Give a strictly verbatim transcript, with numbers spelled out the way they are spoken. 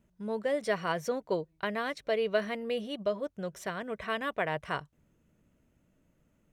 मुगल जहाज़ों को अनाज परिवहन में ही बहुत नुकसान उठाना पड़ा था।